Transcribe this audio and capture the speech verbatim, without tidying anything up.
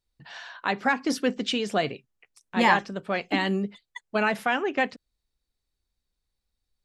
I practiced with the cheese lady. I yeah. got to the point, and when I finally got to